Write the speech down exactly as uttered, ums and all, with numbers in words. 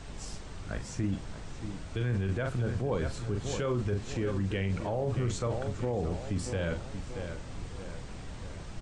I see. Then in a definite voice, which showed that she had regained all her self-control, he said,